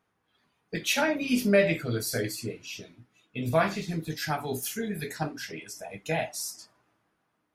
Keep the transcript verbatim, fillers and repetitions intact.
The Chinese Medical Association invited him to travel through the country as their guest.